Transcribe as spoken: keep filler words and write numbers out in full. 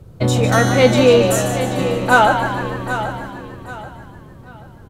And she arpeggiates up.